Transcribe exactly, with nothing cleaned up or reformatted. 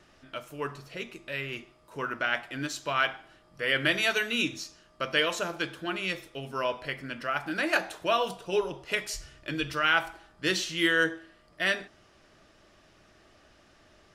afford to take a quarterback in the spot. They have many other needs, but they also have the twentieth overall pick in the draft, and they had twelve total picks in the draft this year. And